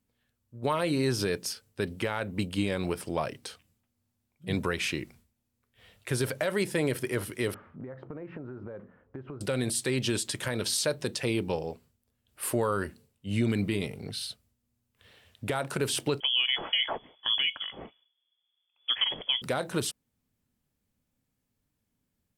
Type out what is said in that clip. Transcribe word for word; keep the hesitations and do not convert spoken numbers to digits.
Why is it that God began with light in Breshit? Because if everything, if, if, if the explanation is that this was done in stages to kind of set the table for human beings, God could have split. God could have